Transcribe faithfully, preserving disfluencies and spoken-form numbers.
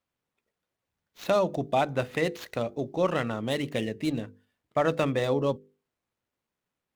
S'ha ocupat de fets que ocorren a Amèrica Llatina, però també a Europa.